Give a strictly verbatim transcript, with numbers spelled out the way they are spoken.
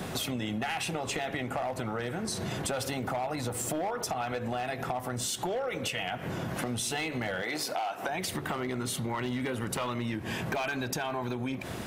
From the national champion Carleton Ravens, Justine Cawley is a four-time Atlantic Conference scoring champ from Saint Mary's. Uh, thanks for coming in this morning. You guys were telling me you got into town over the week.